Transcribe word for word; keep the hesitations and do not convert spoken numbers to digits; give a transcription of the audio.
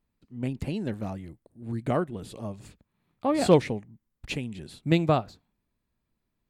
maintain their value regardless of oh, yeah. social changes. Ming Boss.